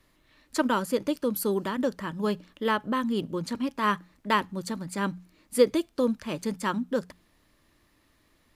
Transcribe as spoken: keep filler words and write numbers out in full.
Trong đó, diện tích tôm sú đã được thả nuôi là ba nghìn bốn trăm héc ta, đạt một trăm phần trăm. Diện tích tôm thẻ chân trắng được